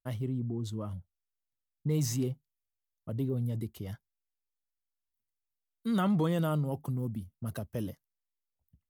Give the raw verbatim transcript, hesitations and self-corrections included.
ahịrị igbe ozu ahụ. N'ezie, ọ dịghị onye dịka ya. Nna m bụ onye na-anụ ọkụ n'obi maka Pele.